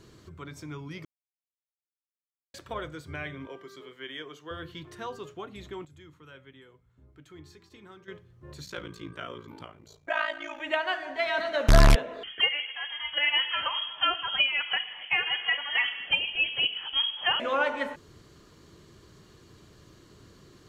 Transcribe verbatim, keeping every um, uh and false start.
but it's an illegal. Next part of this magnum opus of a video is where he tells us what he's going to do for that video between sixteen hundred to seventeen thousand times. Brand new video, another day, another banger. You know what I guess?